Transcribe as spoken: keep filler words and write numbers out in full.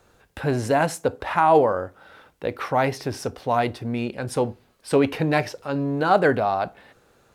possess the power that Christ has supplied to me. And so, so he connects another dot